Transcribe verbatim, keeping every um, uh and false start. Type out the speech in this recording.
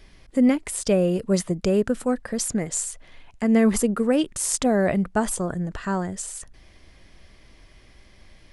The next day was the day before Christmas, and there was a great stir and bustle in the palace.